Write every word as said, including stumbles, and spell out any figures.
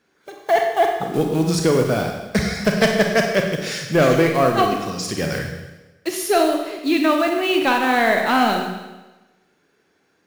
we'll, we'll just go with that. No, they are really close together. So, you know, when we got our, um,